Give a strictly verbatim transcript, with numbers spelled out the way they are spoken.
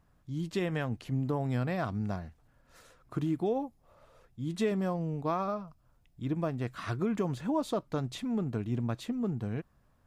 이재명, 김동연의 앞날, 그리고 이재명과 이른바 이제 각을 좀 세웠었던 친문들, 이른바 친문들,